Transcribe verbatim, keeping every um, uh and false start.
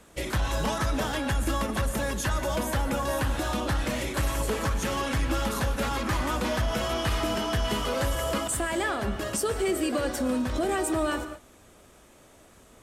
سلام، صبح زیباتون پر از موفقیت